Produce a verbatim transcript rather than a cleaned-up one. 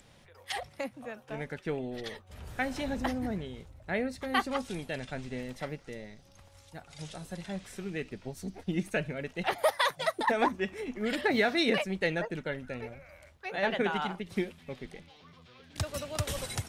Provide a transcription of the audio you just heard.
でなんか今日配信始める前に「あよろしくお願いします」みたいな感じで喋って「いやほんとあさり早くするで」ってボソってゆうさんに言われて「やばいでウルタやべえやつみたいになってるから」みたいな。あやべえできるできる。オッケーオッケー。どこどこどこどこ。